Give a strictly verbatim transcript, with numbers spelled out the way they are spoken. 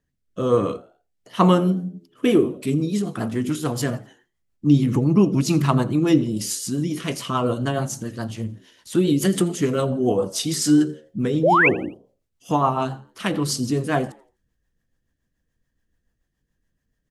呃，他们会有给你一种感觉，就是好像你融入不进他们，因为你实力太差了那样子的感觉。所以在中学呢，我其实没有花太多时间在